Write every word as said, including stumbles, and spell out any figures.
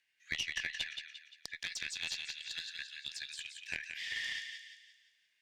回去看一下，看在这个这个这个这个状态。